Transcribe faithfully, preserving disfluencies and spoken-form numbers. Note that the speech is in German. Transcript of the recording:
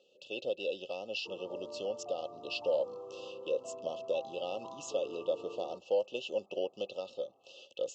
Vertreter der iranischen Revolutionsgarden gestorben. Jetzt macht der Iran Israel dafür verantwortlich und droht mit Rache. Das